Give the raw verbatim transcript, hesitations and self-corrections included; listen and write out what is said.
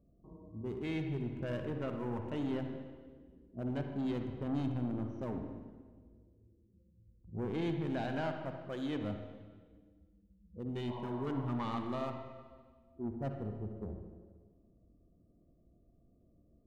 بإيه الفائدة الروحية التي يجتنيها من الصوم، وإيه العلاقة الطيبة اللي يكونها مع الله في فترة الصوم.